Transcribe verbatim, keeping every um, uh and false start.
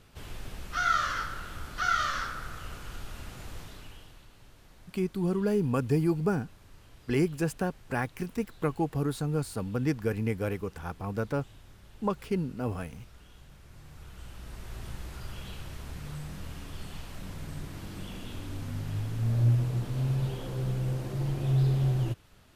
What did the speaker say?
केतुहरूलाई मध्ययुगमा plague जस्ता प्राकृतिक प्रकोपहरूसँग सम्बन्धित गरिने गरेको थाहा पाउँदा त म खिन्न भएँ।